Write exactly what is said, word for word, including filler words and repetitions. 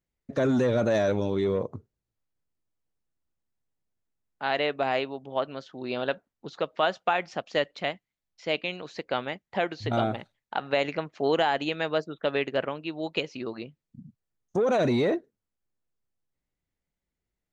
कल देखा था यार मूवी वो। अरे भाई वो बहुत मस्त मूवी है, मतलब उसका फर्स्ट पार्ट सबसे अच्छा है, सेकंड उससे कम है, थर्ड उससे कम है। हाँ। अब वेलकम फोर आ रही है, मैं बस उसका वेट कर रहा हूँ कि वो कैसी होगी। फोर आ रही है?